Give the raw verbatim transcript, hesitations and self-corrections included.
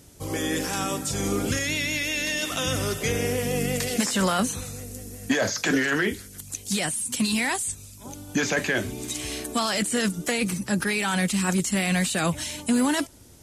Me how to live again. Mister Love? Yes, can you hear me? Yes, can you hear us? Yes, I can. Well, it's a big, a great honor to have you today on our show, and we want to